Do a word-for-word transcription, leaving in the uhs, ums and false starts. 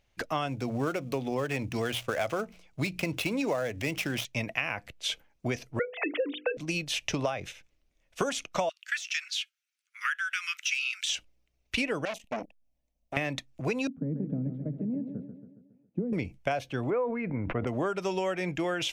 On the word of the Lord endures forever, we continue our adventures in Acts with repentance that leads to life. First called Christians, martyrdom of James. Peter rescued. And when you pray, don't expect an answer. Join me, Pastor Will Whedon, for the word of the Lord endures